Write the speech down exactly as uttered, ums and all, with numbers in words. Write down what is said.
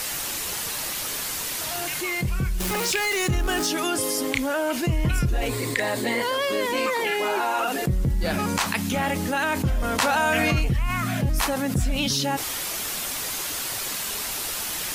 Traded in my truths for some Robins. Like you got me, yeah. I got a Glock in my Rari, seventeen shots.